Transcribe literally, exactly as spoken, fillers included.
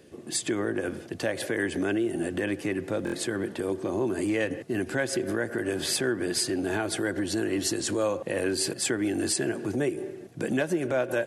steward of the taxpayers' money and a dedicated public servant to Oklahoma. He had an impressive record of service in the House of Representatives as well as serving in the Senate with me. But nothing about that